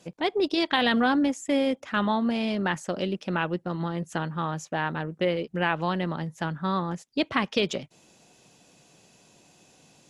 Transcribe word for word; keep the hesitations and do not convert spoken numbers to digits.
بعد میگه قلمرو هم مثل تمام مسائلی که مربوط به ما انسان هاست و مربوط به روان ما انسان هاست یه پکیجه.